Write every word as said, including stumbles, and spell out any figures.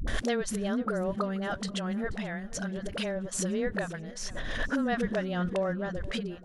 There was the young girl going out to join her parents under the care of a severe governess, whom everybody on board rather pitied